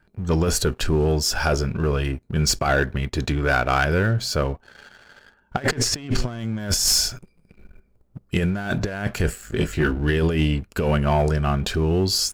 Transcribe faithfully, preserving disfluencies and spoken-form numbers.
the list of tools hasn't really inspired me to do that either. So I could see playing this in that deck if if you're really going all in on tools.